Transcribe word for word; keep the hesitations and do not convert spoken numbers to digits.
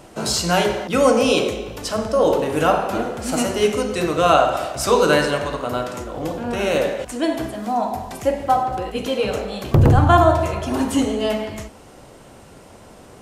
しないようにちゃんとレベルアップさせていくっていうのがすごく大事なことかなっていうのを思って、うん、自分たちもステップアップできるようにもっと頑張ろうっていう気持ちにね